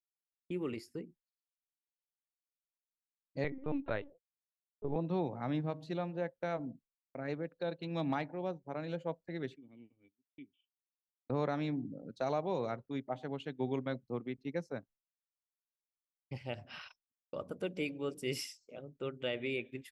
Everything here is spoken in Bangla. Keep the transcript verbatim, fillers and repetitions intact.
কি বলিস তুই? একদম তাই। তো বন্ধু, আমি ভাবছিলাম যে একটা প্রাইভেট কার কিংবা মাইক্রোবাস ভাড়া নিলে সব থেকে বেশি ভালো হয়, বুঝছিস? ধর আমি চালাবো আর তুই পাশে বসে গুগল ম্যাপ ধরবি, ঠিক আছে? কথা তো ঠিক বলছিস। এখন তোর ড্রাইভিং একদিন